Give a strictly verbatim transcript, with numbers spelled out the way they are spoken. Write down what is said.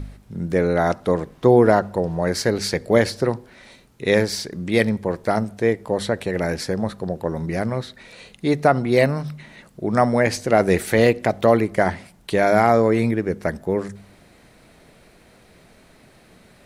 de la tortura como es el secuestro es bien importante, cosa que agradecemos como colombianos, y también una muestra de fe católica que ha dado Ingrid Betancourt